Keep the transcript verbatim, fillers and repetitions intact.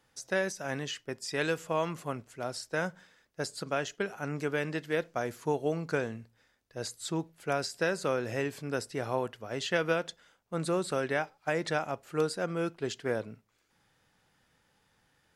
Pflaster ist eine spezielle Form von Pflaster, das zum Beispiel angewendet wird bei Furunkeln. Das Zugpflaster soll helfen, dass die Haut weicher wird, und so soll der Eiterabfluss ermöglicht werden.